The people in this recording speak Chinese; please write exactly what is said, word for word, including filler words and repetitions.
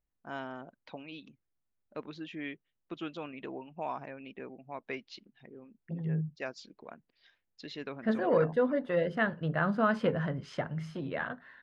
呃同意，而不是去不尊重你的文化，还有你的文化背景，还有你的嗯。价值观，这些都很可是我重要。就会觉得，像你刚刚说要写的很详细啊，